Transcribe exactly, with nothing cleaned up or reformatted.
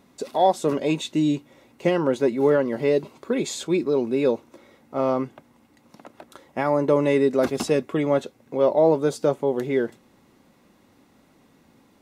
awesome H D cameras that you wear on your head. Pretty sweet little deal. Um, Alan donated, like I said, pretty much, well, all of this stuff over here.